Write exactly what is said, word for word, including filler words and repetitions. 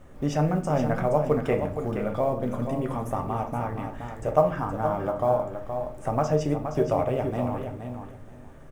ดิฉันมั่นใจนะครับว่าคนเก่งอย่างคุณแล้วก็เป็นคนที่มีความสามารถมากเนี่ยจะต้องหางานแล้วก็สามารถใช้ชีวิตอยู่ต่อได้อย่างแน่นอน